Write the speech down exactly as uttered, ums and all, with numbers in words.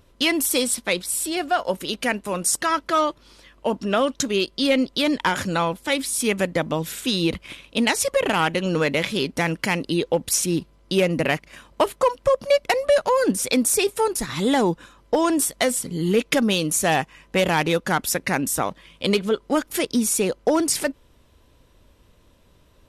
een ses vyf sewe of u kan vir ons skakel op nul twee een een agt nul vyf sewe vier vier en as u berading nodig het, dan kan u opsie een druk of kom pop net in by ons en sê vir ons hallo, ons is lekker mense by Radio Kaapse Kansel en ek wil ook vir u sê, ons